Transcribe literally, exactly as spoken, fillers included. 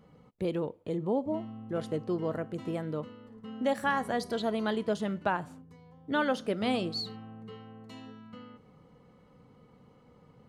Pero el bobo los detuvo repitiendo: «Dejad a estos animalitos en paz, no los queméis».